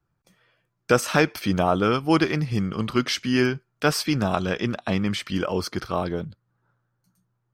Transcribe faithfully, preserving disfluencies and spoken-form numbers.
Das Halbfinale wurde in Hin- und Rückspiel, das Finale in einem Spiel ausgetragen.